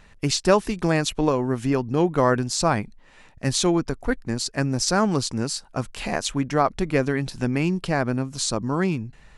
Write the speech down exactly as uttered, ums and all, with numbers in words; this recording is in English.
A stealthy glance below revealed no guard in sight, and so with the quickness and the soundlessness of cats we dropped together into the main cabin of the submarine.